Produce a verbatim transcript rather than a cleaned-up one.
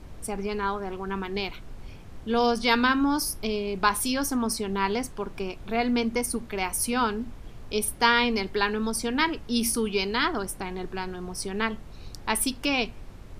ser llenado de alguna manera. Los llamamos eh, vacíos emocionales porque realmente su creación está en el plano emocional y su llenado está en el plano emocional. Así que